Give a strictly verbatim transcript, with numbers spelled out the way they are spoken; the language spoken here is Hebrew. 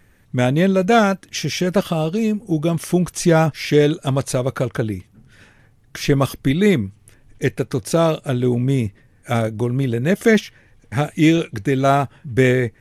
מעניין לדעת ששטח הערים הוא גם פונקציה של המצב הכלכלי. כשמכפילים את התוצר הלאומי הגולמי לנפש, העיר גדלה